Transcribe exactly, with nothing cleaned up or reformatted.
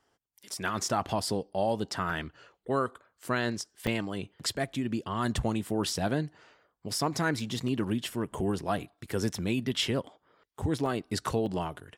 It's nonstop hustle all the time. Work, friends, family expect you to be on twenty-four seven. Well, sometimes you just need to reach for a Coors Light because it's made to chill. Coors Light is cold lagered,